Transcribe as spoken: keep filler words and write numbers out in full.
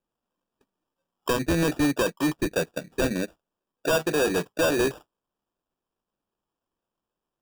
Contiene ciertas tristes canciones, cátedra de actores,